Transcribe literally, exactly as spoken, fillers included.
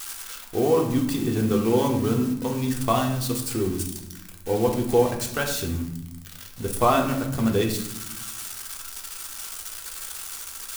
Or beauty is in the long run only fineness of truth, or what we call expression, the finer accommodation